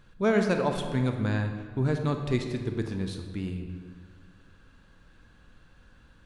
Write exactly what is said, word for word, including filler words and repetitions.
Where is that offspring of man who has not tasted the bitterness of being?